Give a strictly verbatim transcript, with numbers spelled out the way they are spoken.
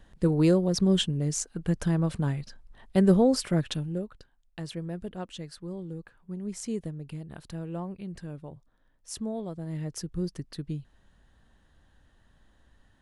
The wheel was motionless at that time of night, and the whole structure looked as remembered objects will look when we see them again after a long interval, smaller than I had supposed it to be.